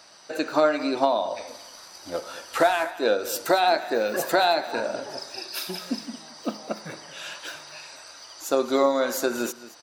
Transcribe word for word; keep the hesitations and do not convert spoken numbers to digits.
at the Carnegie Hall. You know, practice, practice, practice. So Guru Maharaj says this